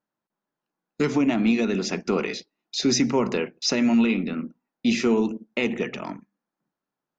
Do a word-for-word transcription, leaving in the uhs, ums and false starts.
Es buena amiga de los actores Susie Porter, Simon Lyndon y Joel Edgerton.